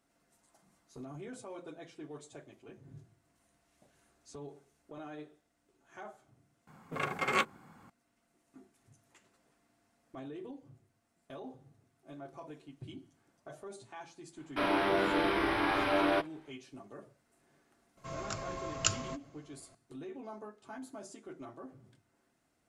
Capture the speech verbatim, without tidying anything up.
So now here's how it then actually works technically. So when I have my label L and my public key P, I first hash these two together, H number. Then I calculate D, which is the label number times my secret number,